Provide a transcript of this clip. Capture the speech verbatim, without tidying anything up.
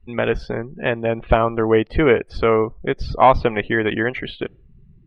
in medicine and then found their way to it. So it's awesome to hear that you're interested.